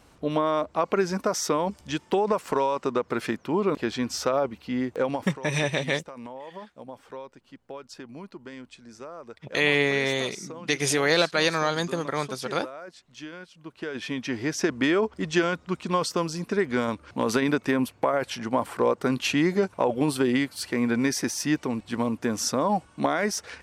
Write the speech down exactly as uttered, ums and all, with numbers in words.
uma apresentação de toda a frota da prefeitura, que a gente sabe que é uma frota que está nova, é uma frota que pode ser muito bem utilizada. É eh, de que se vai à praia normalmente me perguntas, verdade? Diante do que a gente recebeu e diante do que nós estamos entregando. Nós ainda temos parte de uma frota antiga, alguns veículos que ainda necessitam de manutenção, mas